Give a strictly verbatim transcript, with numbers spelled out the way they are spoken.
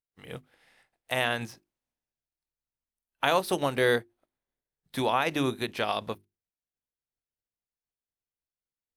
from you. And I also wonder, do I do a good job of